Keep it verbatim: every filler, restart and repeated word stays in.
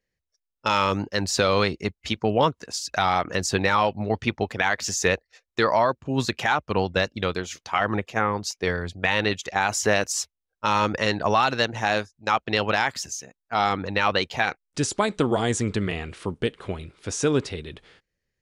Um, and so it, it, people want this. Um, and so now more people can access it. There are pools of capital that, you know, there's retirement accounts, there's managed assets, um, and a lot of them have not been able to access it. Um, and now they can. Despite the rising demand for Bitcoin facilitated